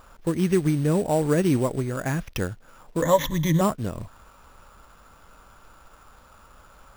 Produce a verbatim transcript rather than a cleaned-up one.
For either we know already what we are after, or else we do not know.